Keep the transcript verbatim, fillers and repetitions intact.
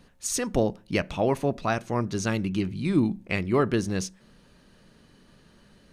Simple yet powerful platform designed to give you and your business